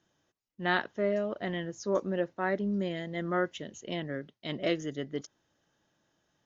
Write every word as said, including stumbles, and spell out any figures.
Night fell, and an assortment of fighting men and merchants entered and exited the town.